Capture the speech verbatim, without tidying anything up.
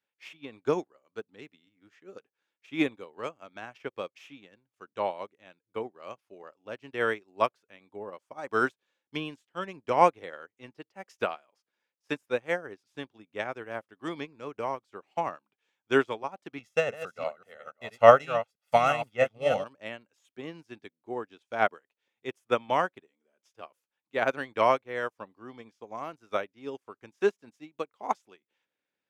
Shein Gora, but maybe you should. Shein Gora, a mashup of Shein for dog and Gora for legendary Lux Angora fibers, means turning dog hair into textiles. Since the hair is simply gathered after grooming, no dogs are harmed. There's a lot to be said for dog hair. It's hardy, fine yet warm, and spins into gorgeous fabric. It's the marketing that's tough. Gathering dog hair from grooming salons is ideal for consistency, but costly.